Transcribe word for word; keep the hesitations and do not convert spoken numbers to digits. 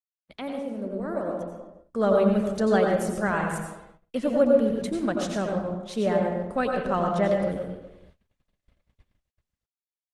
anything in the world, glowing with delighted surprise. If it wouldn't be too much trouble, she added, quite apologetically.